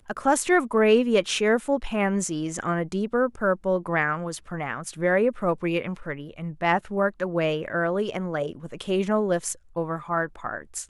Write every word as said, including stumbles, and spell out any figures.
A cluster of grave yet cheerful pansies on a deeper purple ground was pronounced very appropriate and pretty, and Beth worked away early and late with occasional lifts over hard parts.